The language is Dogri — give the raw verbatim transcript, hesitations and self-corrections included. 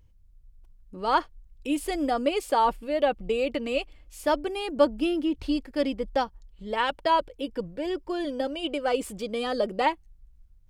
वाह्! इस नमें साफ्टवेयर अपडेट ने सभनें बग्गें गी ठीक करी दित्ता। लैपटाप इक बिलकुल नमीं डिवाइस जनेहा लगदा ऐ!